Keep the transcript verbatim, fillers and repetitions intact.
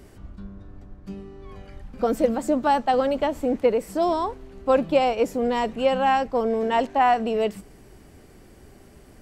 Conservación Patagónica se interesó porque es una tierra con una alta diversidad